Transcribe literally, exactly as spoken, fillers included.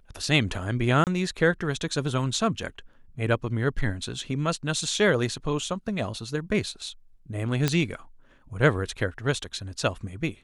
At the same time, beyond these characteristics of his own subject, made up of mere appearances, he must necessarily suppose something else as their basis, namely his ego, whatever its characteristics in itself may be.